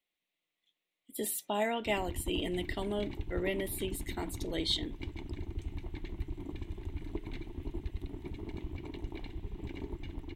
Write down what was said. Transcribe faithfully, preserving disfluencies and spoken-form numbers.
It is a spiral galaxy in the Coma Berenices constellation.